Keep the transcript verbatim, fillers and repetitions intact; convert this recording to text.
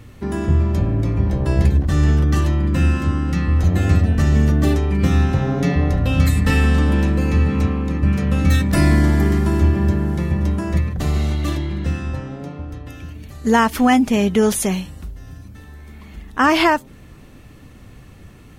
La fuente dulce. I have